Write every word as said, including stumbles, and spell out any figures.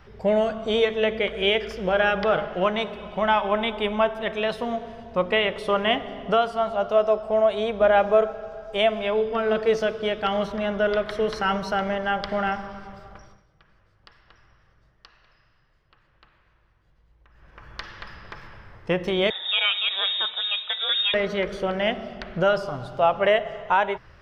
ખૂણો ई એટલે કે x બરાબર ઓની ખૂણા ઓની કિંમત એટલે શું તો કે એકસો દસ અંશ અથવા તો ખૂણો ई બરાબર m એવું પણ લખી શકીએ કૌંસની અંદર લખશું સામસામેના ખૂણા તેથી એક છે એકસો દસ અંશ તો આપણે આ રીતે